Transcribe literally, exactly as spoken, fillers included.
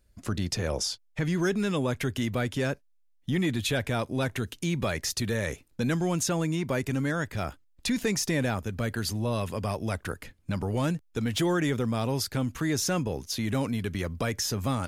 for details. Have you ridden an electric e-bike yet? You need to check out Lectric E-Bikes today, the number one selling e-bike in America. Two things stand out that bikers love about Lectric. Number one, the majority of their models come pre-assembled, so you don't need to be a bike savant